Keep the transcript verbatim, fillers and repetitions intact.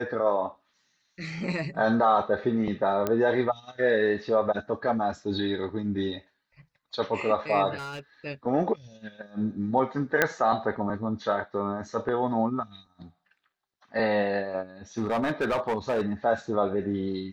dietro è andata, è finita, vedi arrivare e dici vabbè, tocca a me sto giro, quindi c'è poco da fare. Esatto. Comunque, è molto interessante come concerto, non ne sapevo nulla. E sicuramente dopo, sai, nei festival vedi